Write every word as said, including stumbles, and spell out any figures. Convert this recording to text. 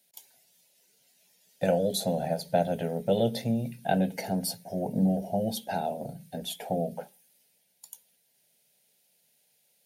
It also has better durability and it can support more horsepower and torque.